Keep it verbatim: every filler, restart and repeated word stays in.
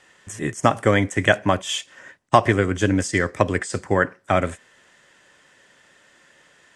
It's not going to get much popular legitimacy or public support out of